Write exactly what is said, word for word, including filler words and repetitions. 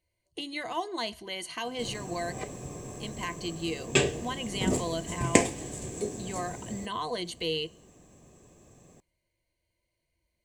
In your own life, Liz, how has your work impacted you? One example of how your knowledge base